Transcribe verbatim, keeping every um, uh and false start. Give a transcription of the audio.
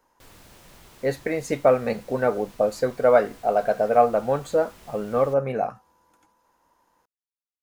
És principalment conegut pel seu treball a la catedral de Monza, al nord de Milà.